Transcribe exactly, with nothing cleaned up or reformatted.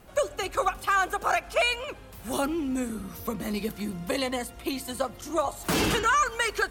Filthy, corrupt hands upon a king! One move from any of you villainous pieces of dross, and I'll make a